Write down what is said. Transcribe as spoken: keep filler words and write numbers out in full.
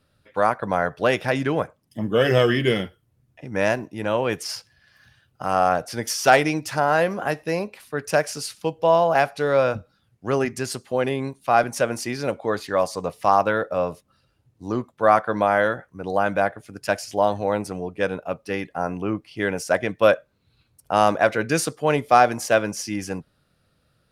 Brockermeyer. Blake, how you doing? I'm great. How are you doing? Hey, man. You know, it's uh, it's an exciting time, I think, for Texas football after a really disappointing five and seven season. Of course, you're also the father of Luke Brockermeyer, middle linebacker for the Texas Longhorns, and we'll get an update on Luke here in a second. But um, after a disappointing five and seven season,